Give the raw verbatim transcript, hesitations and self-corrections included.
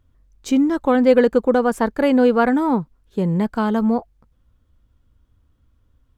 சின்ன குழந்தைகளுக்கு கூடவா சர்க்கரை நோய் வரணும்? என்ன காலமோ!